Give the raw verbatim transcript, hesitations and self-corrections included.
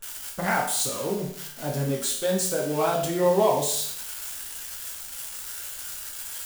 Perhaps so, at an expense that will add to your loss.